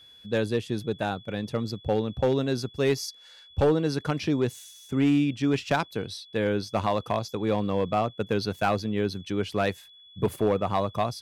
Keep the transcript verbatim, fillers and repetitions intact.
there's issues with that. But in terms of Poland, Poland is a place, Poland is a country with three Jewish chapters. There's the Holocaust that we all know about, but there's a thousand years of Jewish life before the Holocaust.